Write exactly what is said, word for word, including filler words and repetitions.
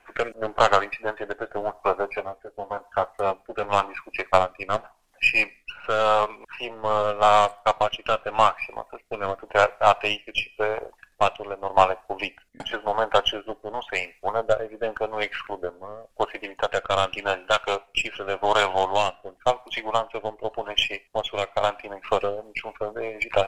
putem împrага incidenței de peste unsprezece în acest moment ca să putem lua în discuție carantina și să fim la capacitate maximă, să spunem, atât pe A T I cât și pe paturile normale COVID. În acest moment acest lucru nu se impune, dar evident că nu excludem posibilitatea carantinării. Dacă cifrele vor evolua, cu siguranță vom propune și măsura carantinei fără niciun fel de ezitare.